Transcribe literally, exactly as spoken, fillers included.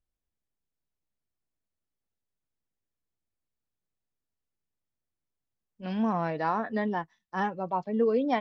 Đúng rồi đó, nên là à và bà phải lưu ý nha,